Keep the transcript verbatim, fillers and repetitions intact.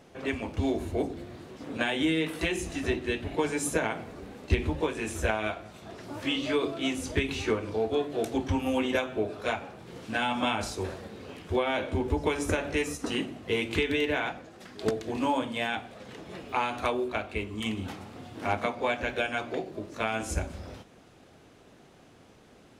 de mutuufu naye test ze tukozesa tetukozesa visual inspection oba okutunuulira kwokka n'amaaso. Tukozesa test ekebera okunoonya akawuka kennyini akakwataganako ku kansa.